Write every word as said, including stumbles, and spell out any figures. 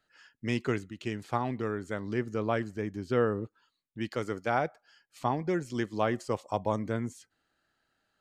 makers became founders and lived the lives they deserve. Because of that, founders live lives of abundance